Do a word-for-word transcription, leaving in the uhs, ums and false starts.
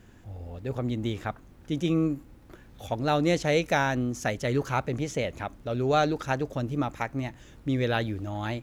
โอ้ด้วยความยินดีครับจริงๆของเราเนี่ยใช้การใส่ใจลูกค้าเป็นพิเศษครับเรารู้ว่าลูกค้าทุกคนที่มาพักเนี่ยมีเวลาอยู่น้อย